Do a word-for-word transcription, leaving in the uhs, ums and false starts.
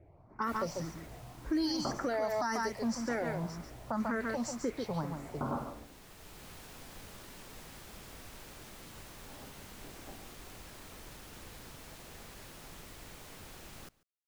Opposite. Please clarify the concerns from her constituency.